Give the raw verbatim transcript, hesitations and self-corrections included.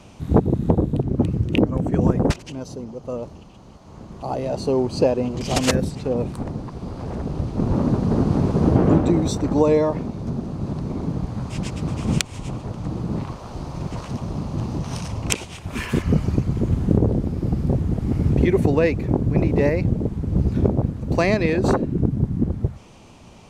I don't feel like messing with the I S O settings on this to reduce the glare. Beautiful lake, windy day. The plan is